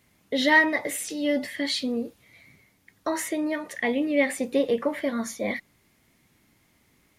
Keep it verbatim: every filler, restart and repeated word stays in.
Jeanne Siaud-Fachini, enseignante à l'université et conférencière.